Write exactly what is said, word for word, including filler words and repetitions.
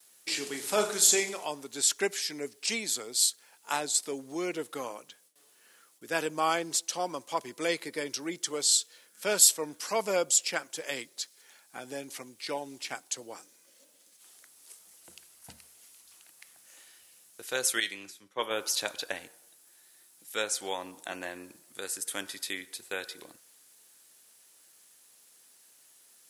We shall be focusing on the description of Jesus as the Word of God. With that in mind, Tom and Poppy Blake are going to read to us first from Proverbs chapter eight and then from John chapter one. The first reading is from Proverbs chapter eight, verse one, and then verses twenty-two to thirty-one.